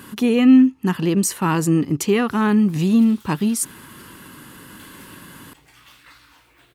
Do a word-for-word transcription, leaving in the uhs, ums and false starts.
gehen nach Lebensphasen in Teheran, Wien, Paris.